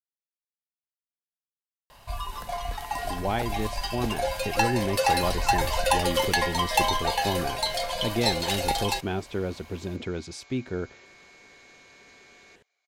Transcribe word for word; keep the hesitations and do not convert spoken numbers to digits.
Why this format? It really makes a lot of sense why you put it in this particular format. Again, as a Toastmaster, as a presenter, as a speaker,